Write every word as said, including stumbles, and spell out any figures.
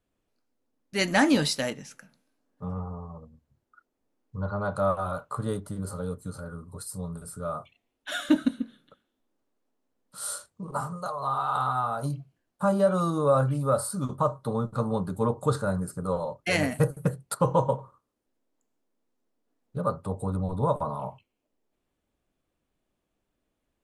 で、何をしたいですか？うん。なかなかクリエイティブさが要求されるご質問ですが、なんだろうな。いっぱいある割にはすぐパッと思い浮かぶもんってご、ろっこしかないんですけど、ええええ。ーっと、やっぱどこでもドアかな。